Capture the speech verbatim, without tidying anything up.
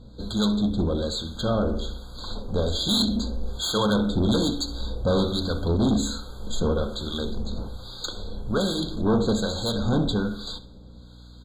guilty to a lesser charge. The heat showed up too late. That would be the police showed up too late. Ray works as a headhunter